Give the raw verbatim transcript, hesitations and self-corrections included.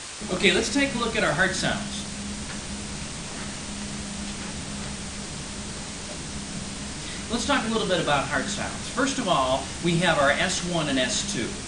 Okay, let's take a look at our heart sounds. Let's talk a little bit about heart sounds. First of all, we have our S one and S two.